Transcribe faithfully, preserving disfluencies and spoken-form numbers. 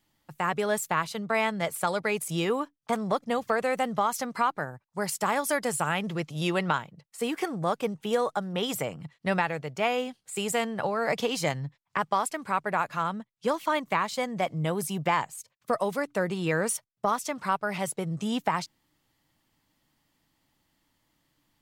A fabulous fashion brand that celebrates you? Then look no further than Boston Proper, where styles are designed with you in mind, so you can look and feel amazing, no matter the day, season, or occasion. At boston proper dot com, you'll find fashion that knows you best. For over thirty years, Boston Proper has been the fashion